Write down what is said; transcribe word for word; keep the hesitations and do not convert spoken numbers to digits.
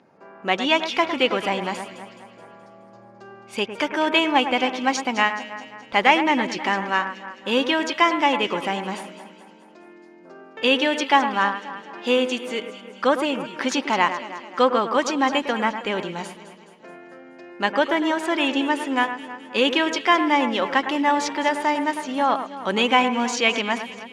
マリア企画でございます。せっかくお電話いただきましたが、ただいまの時間は営業時間外でございます。営業時間は平日ごぜんくじからごごごじまでとなっております。誠に恐れ入りますが、営業時間内におかけ直しくださいますようお願い申し上げます。